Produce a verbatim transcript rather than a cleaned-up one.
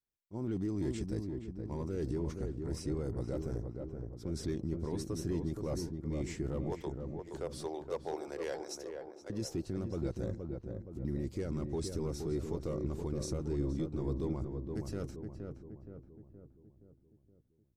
Он любил ее читать. Молодая девушка, красивая, богатая. В смысле, не просто средний класс, имеющий работу и капсулу дополненной реальности, а действительно богатая. В дневнике она постила свои фото на фоне сада и уютного дома. Хотят.